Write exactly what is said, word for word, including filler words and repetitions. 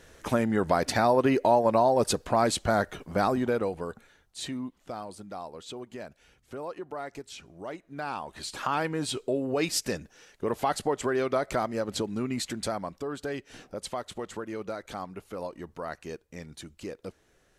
Claim your vitality. All in all, it's a prize pack valued at over two thousand dollars. So again, fill out your brackets right now because time is wasting. Go to fox sports radio dot com. You have until noon Eastern time on Thursday. That's fox sports radio dot com to fill out your bracket and to get a